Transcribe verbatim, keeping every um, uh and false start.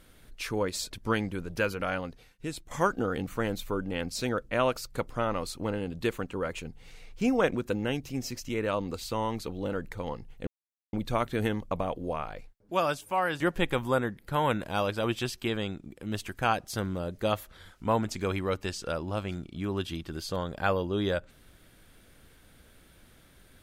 choice to bring to the desert island. His partner in Franz Ferdinand, singer Alex Kapranos, went in a different direction. He went with the nineteen sixty-eight album, The Songs of Leonard Cohen, and we talked to him about why. Well, as far as your pick of Leonard Cohen, Alex, I was just giving Mister Cott some uh, guff moments ago. He wrote this uh, loving eulogy to the song Alleluia.